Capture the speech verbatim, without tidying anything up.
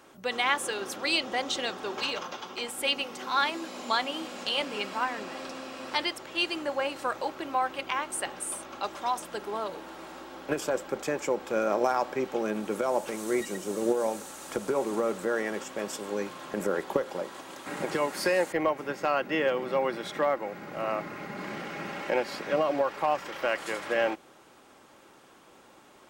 Bonasso's reinvention of the wheel is saving time, money, and the environment. And it's paving the way for open market access across the globe. This has potential to allow people in developing regions of the world to build a road very inexpensively and very quickly. Until Sam came up with this idea, it was always a struggle. Uh, and it's a lot more cost effective than